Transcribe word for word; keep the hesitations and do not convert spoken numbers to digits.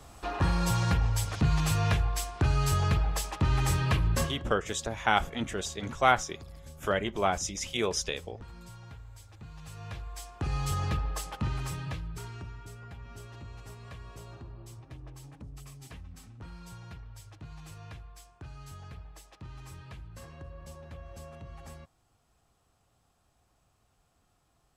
He purchased a half interest in Classy, Freddie Blassie's heel stable.